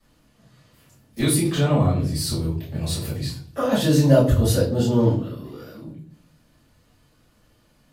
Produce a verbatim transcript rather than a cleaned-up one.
Eu sinto que já não há, mas isso sou eu. Eu não sou fadista. Às vezes ainda há preconceito, mas não...